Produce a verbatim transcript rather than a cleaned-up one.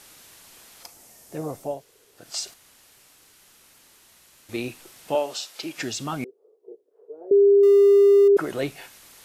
There were false prophets. Be false teachers among you, secretly